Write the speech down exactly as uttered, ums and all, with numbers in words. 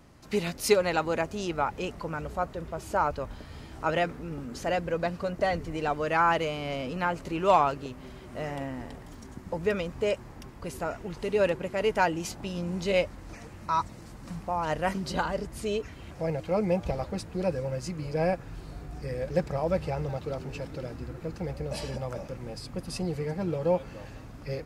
Ispirazione lavorativa e, come hanno fatto in passato, avrebbe, sarebbero ben contenti di lavorare in altri luoghi. Eh, ovviamente questa ulteriore precarietà li spinge a un po' arrangiarsi. Poi naturalmente alla questura devono esibire eh, le prove che hanno maturato un certo reddito, perché altrimenti non si rinnova il permesso. Questo significa che loro eh,